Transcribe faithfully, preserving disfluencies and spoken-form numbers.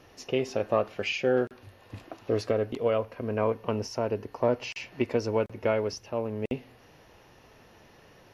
this case, I thought for sure there's got to be oil coming out on the side of the clutch because of what the guy was telling me.